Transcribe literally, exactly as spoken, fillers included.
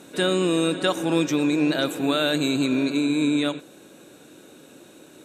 تخرج من أفواههم إن